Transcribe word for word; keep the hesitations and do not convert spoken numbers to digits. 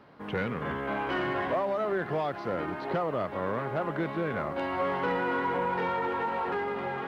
ten or... Well, whatever your clock says. It's coming up, all right? Have a good day now.